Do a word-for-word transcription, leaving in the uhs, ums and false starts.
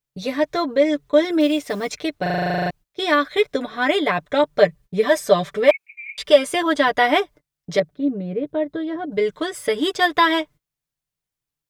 यह तो बिलकुल मेरी समझ के परे है कि आखिर तुम्हारे लैपटॉप पर यह सॉफ़्टवेयर क्रैश कैसे हो जाता है, जबकि मेरे पर तो यह बिलकुल सही चलता है।